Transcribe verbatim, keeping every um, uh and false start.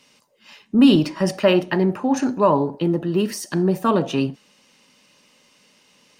Mead has played an important role in the beliefs and mythology.